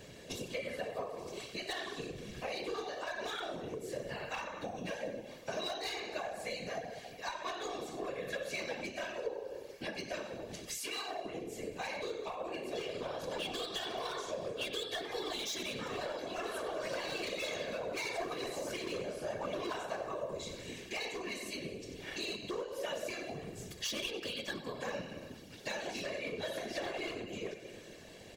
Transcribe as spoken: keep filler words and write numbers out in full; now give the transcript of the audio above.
Теперь запомни. Итак, идет одна улица, оттуда, Гладенко отсюда, а потом сходятся все на Пятаку, на Пятаку. Все улицы, а идут по улице. Идут там, идут там полные ширины. Пять улиц селения, вот у нас такого выше. Пять улиц селения. И идут со всех улиц. Ширинка или танком? Там, там ширинка, там ширинка.